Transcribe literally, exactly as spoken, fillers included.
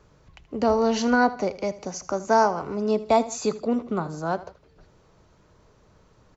Должна ты это сказала мне пять секунд назад.